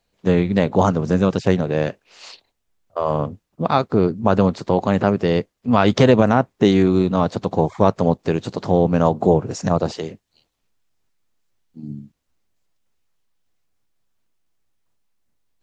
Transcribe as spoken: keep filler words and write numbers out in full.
で、ね、ご飯でも全然私はいいので、うん。まあ、く、まあでもちょっとお金貯めて、まあいければなっていうのはちょっとこう、ふわっと思ってる、ちょっと遠めのゴールですね、私。うん